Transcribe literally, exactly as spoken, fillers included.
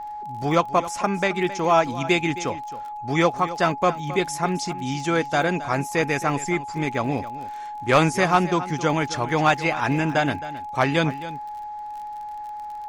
무역법 삼백일조와 이백일조, 무역확장법 이백삼십이조에 따른 관세 대상 수입품의 경우 면세 한도 규정을 적용하지 않는다는 관련